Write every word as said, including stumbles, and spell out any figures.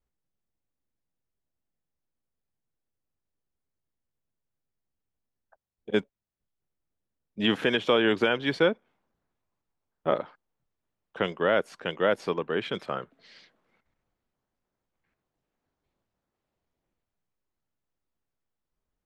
It, you finished all your exams, you said? Oh, congrats, congrats, celebration time.